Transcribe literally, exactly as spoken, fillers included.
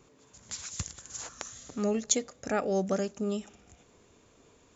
мультик про оборотней